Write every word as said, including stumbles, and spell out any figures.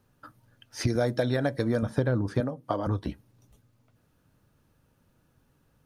Ciudad italiana que vio nacer a Luciano Pavarotti.